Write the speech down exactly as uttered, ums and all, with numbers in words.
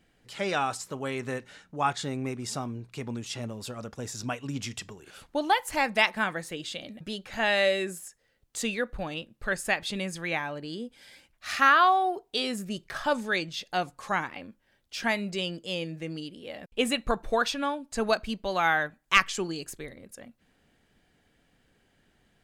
chaos the way that watching maybe some cable news channels or other places might lead you to believe. Well, let's have that conversation because, to your point, perception is reality. How is the coverage of crime trending in the media? Is it proportional to what people are actually experiencing?